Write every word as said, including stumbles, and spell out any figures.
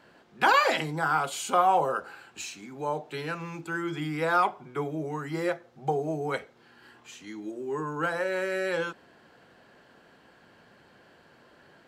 Dang, I saw her. She walked in through the outdoor, yeah, boy. She wore a red.